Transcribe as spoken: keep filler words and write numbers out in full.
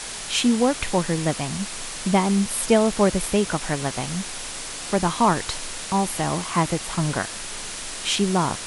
She worked for her living, then still for the sake of her living. For the heart also has its hunger. She loved.